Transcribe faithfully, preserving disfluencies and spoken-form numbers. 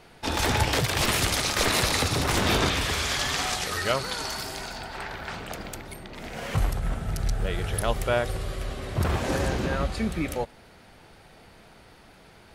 There we go. Now you get your health back. And now two people.